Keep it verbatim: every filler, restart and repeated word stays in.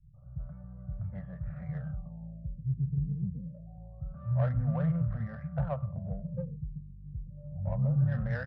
Is it fear? Are you waiting for your spouse to go? While those in your marriage